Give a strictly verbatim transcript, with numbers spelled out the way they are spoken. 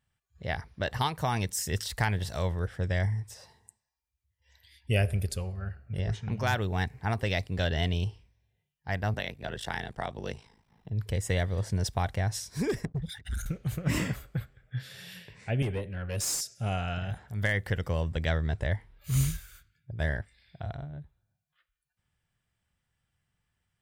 Yeah, but Hong Kong, it's it's kind of just over for there. It's, yeah, I think it's over. Yeah, I'm glad we went. I don't think I can go to any. I don't think I can go to China, probably, in case they ever listen to this podcast. I'd be a bit nervous. Uh, I'm very critical of the government there. They're uh,